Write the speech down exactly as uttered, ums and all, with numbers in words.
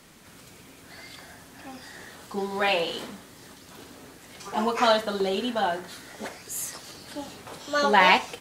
Gray. And what color is the ladybug? Black.